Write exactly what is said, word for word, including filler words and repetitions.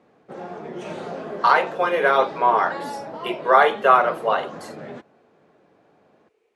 I pointed out Mars, a bright dot of light.